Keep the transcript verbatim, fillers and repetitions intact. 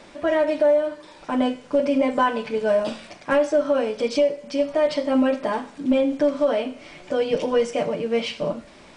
परावी गयो અને કૂદીને બહાર નીકળી ગયો. I also હોય જે જીવતા છતાં મરતા મહેનતુ હોય તો you always get what you wish for.